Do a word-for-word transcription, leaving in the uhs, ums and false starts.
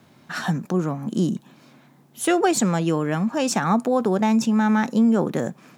很不容易。所以为什么有人会想要剥夺单亲妈妈应有的